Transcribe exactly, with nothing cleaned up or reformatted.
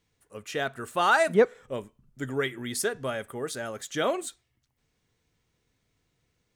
of Chapter five yep. of The Great Reset by, of course, Alex Jones.